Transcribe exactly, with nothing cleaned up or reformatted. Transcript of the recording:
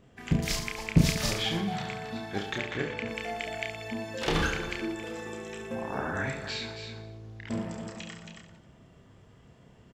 Motion. Good, good, good.